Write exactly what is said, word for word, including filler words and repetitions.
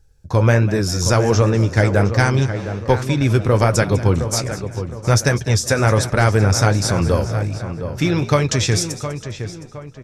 Komendy z założonymi kajdankami, po chwili wyprowadza go policja. Następnie scena rozprawy na sali sądowej. Film kończy się z...